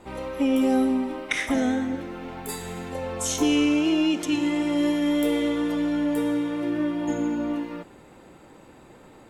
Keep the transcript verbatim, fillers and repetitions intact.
有颗起点。